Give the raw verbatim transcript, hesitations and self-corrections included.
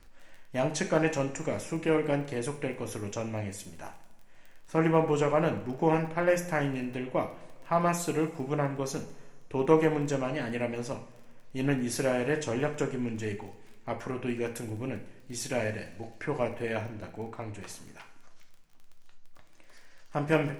양측 간의 전투가 수개월간 계속될 것으로 전망했습니다. 설리번 보좌관은 무고한 팔레스타인인들과 하마스를 구분한 것은 도덕의 문제만이 아니라면서 이는 이스라엘의 전략적인 문제이고 앞으로도 이 같은 구분은 이스라엘의 목표가 되어야 한다고 강조했습니다. 한편